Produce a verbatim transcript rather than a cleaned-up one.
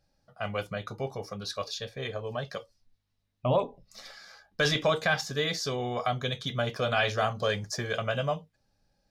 I'm with Michael Bockel from the Scottish F A. Hello, Michael. Hello. Busy podcast today, so I'm going to keep Michael and I's rambling to a minimum.